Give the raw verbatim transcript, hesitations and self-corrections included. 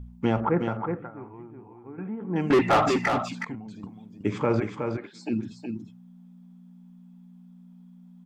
Mais après, mais après, tu peux relire même les parties critiques, comme on dit. Les phrases, les phrases critiques.